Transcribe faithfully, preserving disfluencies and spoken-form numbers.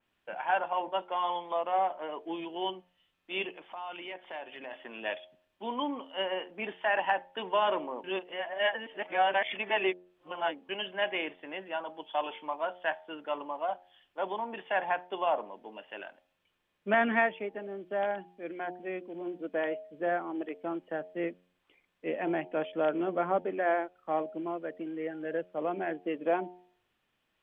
hər halda qanunlara uyğun bir fəaliyyət sərgiləsinlər. Bunun bir sərhəddi varmı? Günüz nə deyirsiniz? Yəni bu çalışmağa, səssiz qalmağa və bunun bir sərhəddi varmı bu məsələnin? Mən hər şeydən öncə hörmətli Quluncu bəy sizə Amerikan səsi əməkdaşlarına və habelə xalqıma və dinləyənlərə salam ərz edirəm.